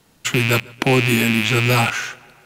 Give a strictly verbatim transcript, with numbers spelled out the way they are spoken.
da podijeliš, da daš.